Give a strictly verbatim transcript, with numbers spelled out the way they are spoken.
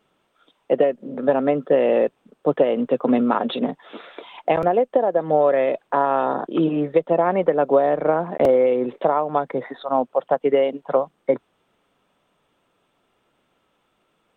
ed è veramente potente come immagine. È una lettera d'amore ai veterani della guerra e il trauma che si sono portati dentro e